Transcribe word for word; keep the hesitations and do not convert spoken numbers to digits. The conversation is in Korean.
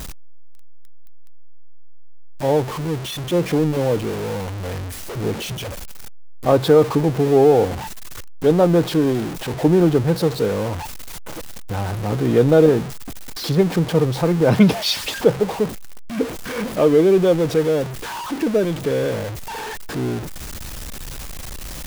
어, 그거 진짜 좋은 영화죠. 네, 그거 진짜. 아, 제가 그거 보고 몇 날 며칠 저 고민을 좀 했었어요. 야, 나도 옛날에 기생충처럼 사는 게 아닌가 싶기도 하고. 아, 왜 그러냐면 제가 학교 다닐 때 그